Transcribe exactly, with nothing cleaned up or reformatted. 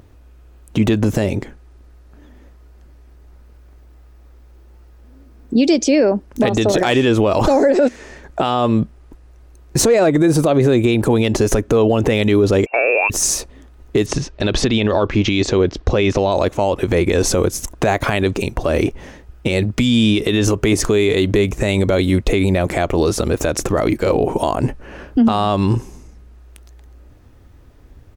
You did the thing. You did too. Well, I did. Sort of. I did as well. Sort of. um. So yeah, like this is obviously a game going into this. Like the one thing I knew was like it's it's an Obsidian R P G, so it plays a lot like Fallout New Vegas. So it's that kind of gameplay. And B, it is basically a big thing about you taking down capitalism if that's the route you go on. Mm-hmm. Um.